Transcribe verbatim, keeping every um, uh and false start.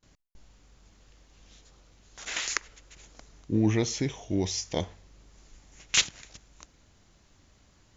ужасы хоста